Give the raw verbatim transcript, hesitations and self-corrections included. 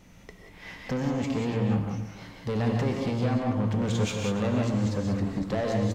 Tenemos que irnos delante de quien llevamos nosotros nuestros problemas y nuestras dificultades.